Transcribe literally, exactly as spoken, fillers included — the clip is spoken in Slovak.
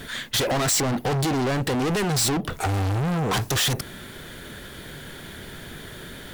že ona si len oddelí len ten jeden zub a to všetko